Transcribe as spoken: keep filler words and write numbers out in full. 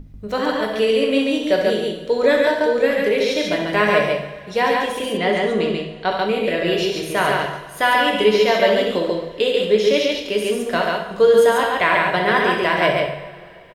वह अकेले में ही कभी पूरा का पूरा दृश्य बनता है, या किसी नज़्म में अपने प्रवेश के साथ सारी दृश्यावली को एक विशिष्ट किस्म का गुलजार टैग बना देता है।